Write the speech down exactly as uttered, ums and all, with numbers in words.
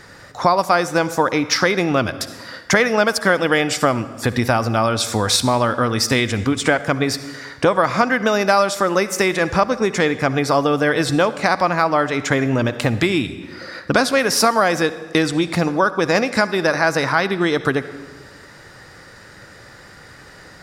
qualifies them for a trading limit. Trading limits currently range from fifty thousand dollars for smaller early-stage and bootstrap companies to over one hundred million dollars for late-stage and publicly traded companies, although there is no cap on how large a trading limit can be. The best way to summarize it is we can work with any company that has a high degree of predict